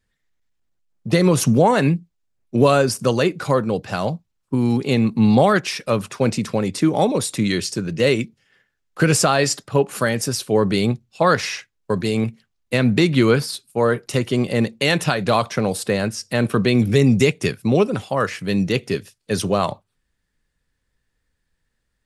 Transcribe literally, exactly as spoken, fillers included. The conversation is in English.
Deimos one was the late Cardinal Pell, who in March of twenty twenty-two, almost two years to the date, criticized Pope Francis for being harsh, for being ambiguous, for taking an anti-doctrinal stance, and for being vindictive, more than harsh, vindictive as well.